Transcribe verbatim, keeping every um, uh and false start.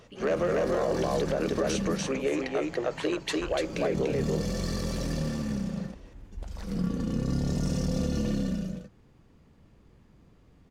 Never ever allow that depression to create a complete white label.